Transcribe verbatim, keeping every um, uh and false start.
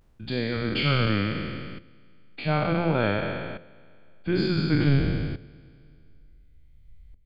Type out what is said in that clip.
Day of Returning. Capital A. This is the